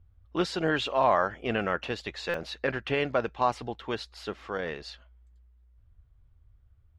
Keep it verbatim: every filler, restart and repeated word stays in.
Listeners are, in an artistic sense, entertained by the possible twists of phrase.